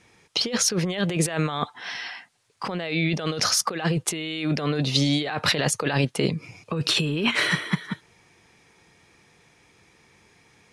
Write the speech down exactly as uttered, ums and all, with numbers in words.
Pire souvenir d'examen qu'on a eu dans notre scolarité ou dans notre vie après la scolarité. Ok.